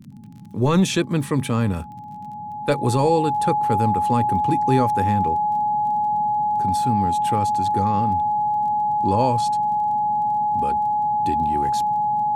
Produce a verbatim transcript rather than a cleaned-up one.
One shipment from China. That was all it took for them to fly completely off the handle. Consumers' trust is gone. Lost. But didn't you expect